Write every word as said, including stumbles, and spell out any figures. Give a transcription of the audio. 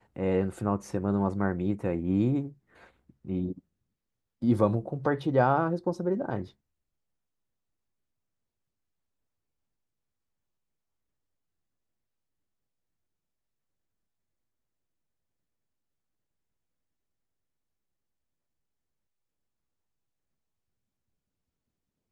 é, no final de semana umas marmitas aí e, e vamos compartilhar a responsabilidade.